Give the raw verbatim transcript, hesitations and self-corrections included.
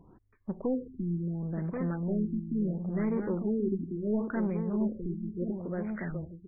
Okwesiimura nikumanya nti nari obwire bw'owakamenya okuba zikamu.